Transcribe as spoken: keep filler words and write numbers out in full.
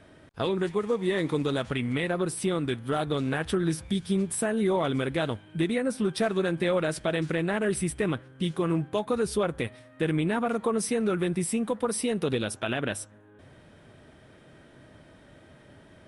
Aún recuerdo bien cuando la primera versión de Dragon Naturally Speaking salió al mercado. Debíamos luchar durante horas para entrenar el sistema, y con un poco de suerte, terminaba reconociendo el veinticinco por ciento de las palabras.